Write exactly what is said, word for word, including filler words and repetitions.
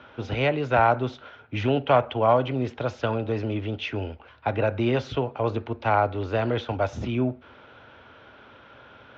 realizados junto à atual administração em dois mil e vinte e um. Agradeço aos deputados Emerson Bacil,